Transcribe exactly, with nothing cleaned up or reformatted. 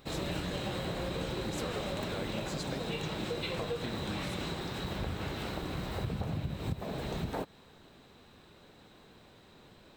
sort of diagnosis method.